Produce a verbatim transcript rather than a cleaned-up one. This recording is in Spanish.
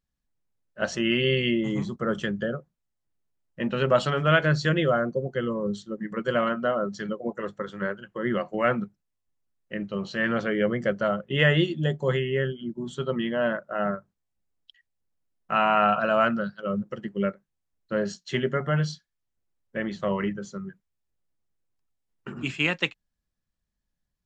así Ujú. súper ochentero. Entonces va sonando la canción y van como que los, los miembros de la banda van siendo como que los personajes del juego y va jugando. Entonces, no sé, yo me encantaba. Y ahí le cogí el gusto también a, a, a, a la banda, a la banda en particular. Entonces, Chili Peppers, de mis favoritas también. Y fíjate